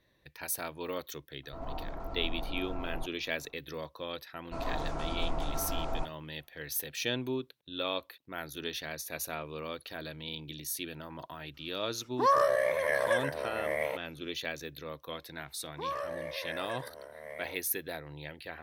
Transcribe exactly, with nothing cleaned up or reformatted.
تصورات رو پیدا میکرد. دیوید هیوم منظورش از ادراکات همون کلمه انگلیسی به نام پرسپشن بود. لاک منظورش از تصورات کلمه انگلیسی به نام آیدیاز بود. کانت هم منظورش از ادراکات نفسانی همون شناخت و حس درونی هم که